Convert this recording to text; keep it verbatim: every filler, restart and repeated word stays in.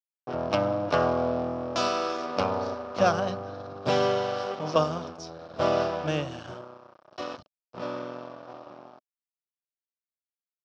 Kein Wort mehr.